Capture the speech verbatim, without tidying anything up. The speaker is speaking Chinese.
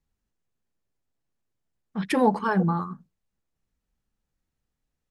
啊，这么快吗？